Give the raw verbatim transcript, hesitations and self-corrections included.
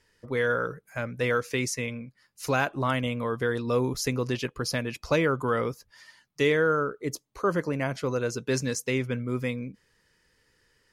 where um, they are facing flatlining or very low single-digit percentage player growth, there it's perfectly natural that as a business, they've been moving